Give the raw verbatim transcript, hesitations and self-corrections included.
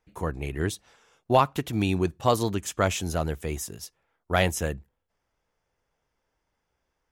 coordinators walked up to me with puzzled expressions on their faces. Ryan said,